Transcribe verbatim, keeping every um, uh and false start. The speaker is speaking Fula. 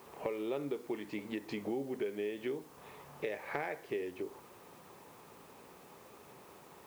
hollande politique ƴetti goobu daneejo e haakeejo